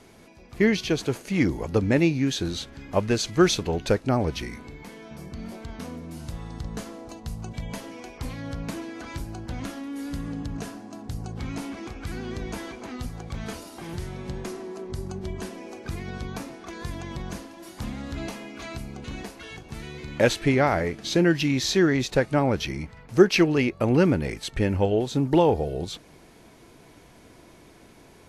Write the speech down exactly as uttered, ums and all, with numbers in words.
Here's just a few of the many uses of this versatile technology. S P I Synergy Series technology virtually eliminates pinholes and blowholes